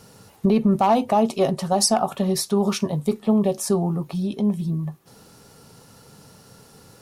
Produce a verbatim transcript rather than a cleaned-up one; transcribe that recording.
Nebenbei galt ihr Interesse auch der historischen Entwicklung der Zoologie in Wien.